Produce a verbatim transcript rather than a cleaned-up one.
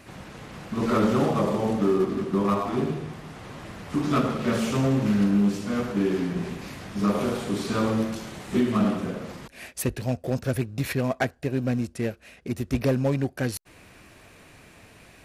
L'occasion d'abord de, de rappeler toute l'implication du ministère des, des Affaires sociales et humanitaires. Cette rencontre avec différents acteurs humanitaires était également une occasion